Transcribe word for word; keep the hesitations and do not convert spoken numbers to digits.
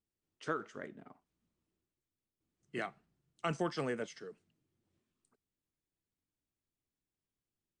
church right now. Yeah, unfortunately, that's true.